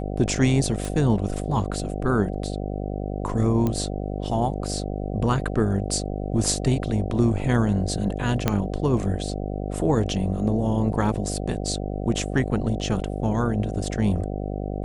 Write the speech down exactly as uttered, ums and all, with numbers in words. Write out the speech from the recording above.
The trees are filled with flocks of birds. Crows, hawks, blackbirds, with stately blue herons and agile plovers, foraging on the long gravel spits which frequently jut far into the stream.